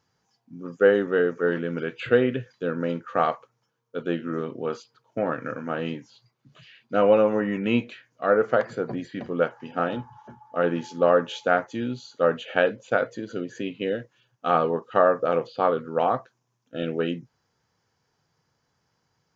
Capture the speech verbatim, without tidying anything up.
very, very, very limited trade. Their main crop that they grew was corn or maize. Now, one of the more unique artifacts that these people left behind are these large statues, large head statues that we see here. Uh, were carved out of solid rock and weighed